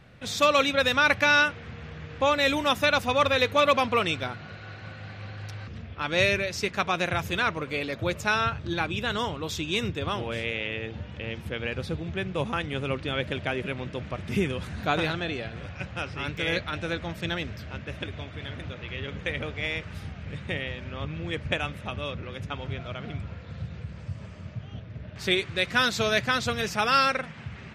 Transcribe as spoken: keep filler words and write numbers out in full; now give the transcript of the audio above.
Solo libre de marca. Pone el uno a cero a favor del cuadro Pamplónica. A ver si es capaz de reaccionar, porque le cuesta la vida, no, lo siguiente, vamos. Pues en febrero se cumplen dos años de la última vez que el Cádiz remontó un partido. Cádiz-Almería, antes, que, de, antes del confinamiento. Antes del confinamiento, así que yo creo que eh, no es muy esperanzador lo que estamos viendo ahora mismo. Sí, descanso, descanso en el Sadar.